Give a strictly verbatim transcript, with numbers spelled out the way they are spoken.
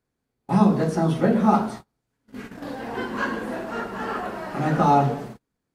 Wow, that sounds red hot. And I thought,